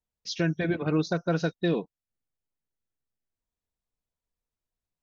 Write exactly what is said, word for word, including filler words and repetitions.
Restaurant पे भी भरोसा कर सकते हो।